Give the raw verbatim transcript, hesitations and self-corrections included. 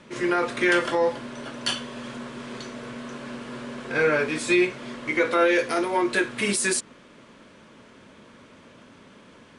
if you're not careful. Alright, you see, we got our unwanted pieces.